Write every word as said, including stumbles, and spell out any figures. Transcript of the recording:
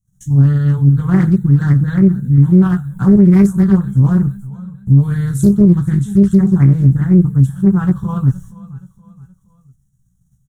والجواهر دي كلها فاهم ان هم اول ناس بدأوا الحوار، وصوتهم ما كانش فيه خلاف عليه فاهم، ما كانش فيه خلاف عليه خالص.